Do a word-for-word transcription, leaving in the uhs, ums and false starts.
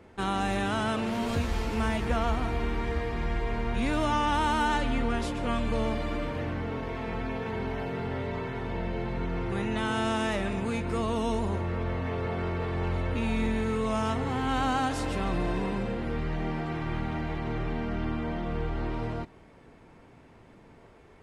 I am with my God. You are, you are stronger. When I am weak, oh, you are strong.